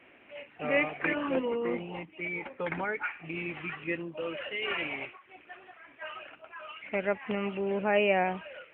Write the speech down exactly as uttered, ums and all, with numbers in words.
Sabi kasi ni Tito Mark, bibigyan daw siya eh. Sarap ng buhay ah.